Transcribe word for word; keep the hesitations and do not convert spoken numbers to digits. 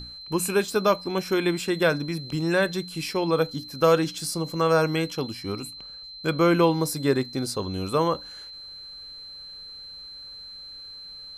Bu süreçte de aklıma şöyle bir şey geldi. Biz binlerce kişi olarak iktidarı işçi sınıfına vermeye çalışıyoruz. Ve böyle olması gerektiğini savunuyoruz ama